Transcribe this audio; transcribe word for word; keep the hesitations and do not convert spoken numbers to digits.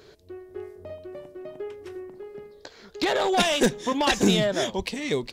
Get away from my piano! Okay, okay.